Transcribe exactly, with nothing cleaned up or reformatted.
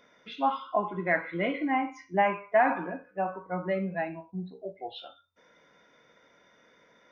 verslag over de werkgelegenheid blijkt duidelijk welke problemen wij nog moeten oplossen.